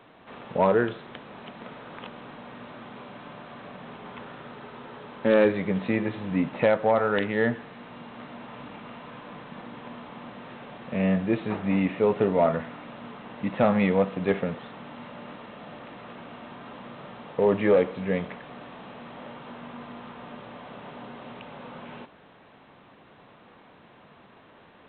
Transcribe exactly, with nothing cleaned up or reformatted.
waters. As you can see, this is the tap water right here, and this is the filtered water. You tell me what's the difference. What would you like to drink?